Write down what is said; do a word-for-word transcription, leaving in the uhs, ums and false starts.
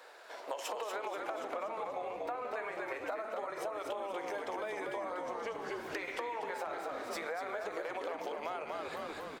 Nosotros debemos estar superando constantemente, estar actualizando de todos los decretos, leyes, de toda la resolución, de todo lo que sale, si realmente queremos transformar